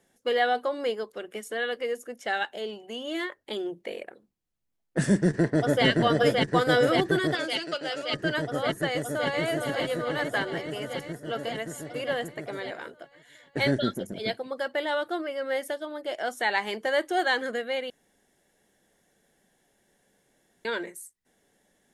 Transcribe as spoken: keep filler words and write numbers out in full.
peleaba conmigo porque eso era lo que yo escuchaba el día entero. O sea, cuando, o sea, cuando a mí me gusta una canción, cuando a mí me gusta una cosa, eso es, oye, una tanda, que eso es lo que respiro desde que me levanto. Entonces, ella como que peleaba conmigo y me decía como que, o sea, la gente de tu edad no debería.